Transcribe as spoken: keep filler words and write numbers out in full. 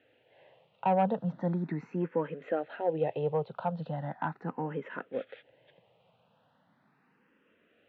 I wanted Mister Lee to see for himself how we are able to come together after all his hard work.